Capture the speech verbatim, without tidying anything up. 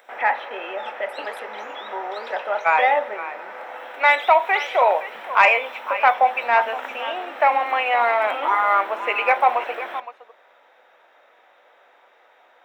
Tá cheia, a festa vai ser muito boa, já tô até vendo. Não, então fechou. Aí a gente tá combinado assim, então amanhã ah, você liga pra moça do...